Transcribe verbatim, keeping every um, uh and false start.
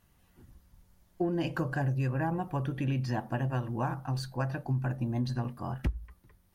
Un ecocardiograma pot utilitzar per avaluar els quatre compartiments del cor.